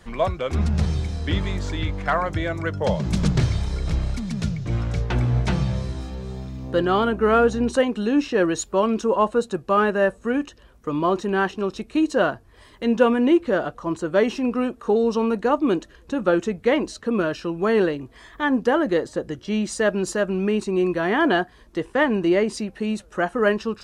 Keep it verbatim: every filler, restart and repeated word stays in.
From London, B B C Caribbean Report. Banana growers in Saint Lucia respond to offers to buy their fruit from multinational Chiquita. In Dominica, a conservation group calls on the government to vote against commercial whaling, and delegates at the G seventy-seven meeting in Guyana defend the A C P's preferential